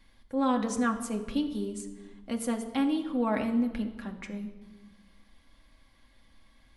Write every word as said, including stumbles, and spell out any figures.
The law does not say pinkies, it says any who are in the pink country.